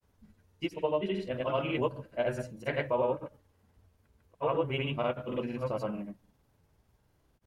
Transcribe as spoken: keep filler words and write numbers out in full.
This published an early work as Jack Power, Power Winning Art on